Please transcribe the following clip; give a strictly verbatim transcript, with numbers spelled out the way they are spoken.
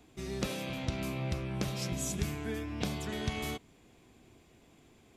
She's slipping